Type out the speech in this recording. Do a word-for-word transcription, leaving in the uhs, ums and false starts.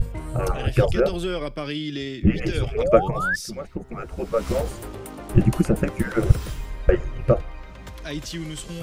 Euh, il fait quatorze heures à Paris, il est huit heures en vacances. Moi je trouve qu'on a trop de vacances. Et du coup ça fait que euh, Haïti part. Haïti où nous serons